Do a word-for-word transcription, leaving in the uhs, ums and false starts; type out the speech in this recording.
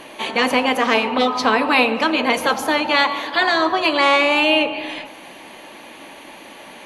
有請嘅就係莫彩榮，今年係十歲嘅 ，Hello， 歡迎你。